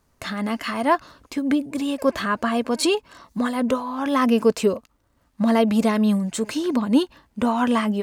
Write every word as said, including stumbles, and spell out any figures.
खाना खाएर त्यो बिग्रिएको थाहा पाएपछि मलाई डर लागेको थियो। मलाई बिरामी हुन्छु कि भनी डर लाग्यो।